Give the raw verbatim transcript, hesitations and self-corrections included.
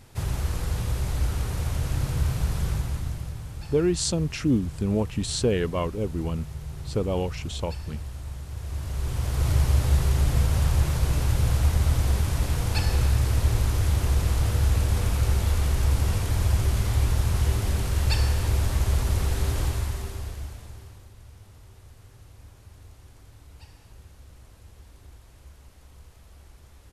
"There is some truth in what you say about everyone," said Alosha softly.